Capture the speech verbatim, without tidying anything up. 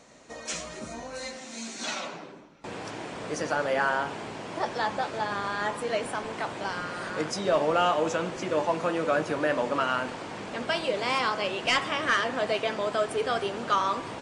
你食晒未啊？得啦得啦，知你心急啦。你知就好啦，我好想知道 Hong Kong U 究竟跳咩舞噶嘛。咁不如咧，我哋而家聽下佢哋嘅舞蹈指導點講。